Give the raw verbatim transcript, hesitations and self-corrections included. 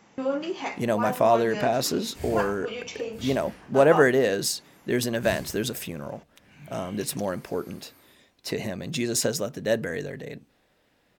you know, my father passes, or, you know, whatever it is, there's an event, there's a funeral um, that's more important to him. And Jesus says, let the dead bury their dead.